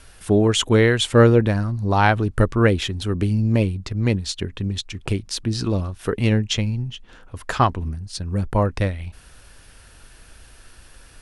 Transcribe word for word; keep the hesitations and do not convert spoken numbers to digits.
Four squares further down, lively preparations were being made to minister to Mister Catesby's love for interchange of compliments and repartee.